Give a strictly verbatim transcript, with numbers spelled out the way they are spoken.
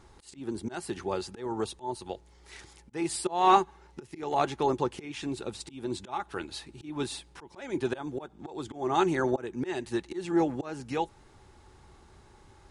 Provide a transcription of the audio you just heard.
Stephen's message was they were responsible. They saw the theological implications of Stephen's doctrines. He was proclaiming to them what, what was going on here, what it meant, that Israel was guilty.